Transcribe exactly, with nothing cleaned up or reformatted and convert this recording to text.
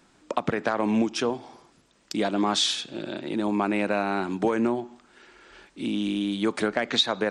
apretaron mucho y además eh, de una manera buena. Y yo creo que hay que saber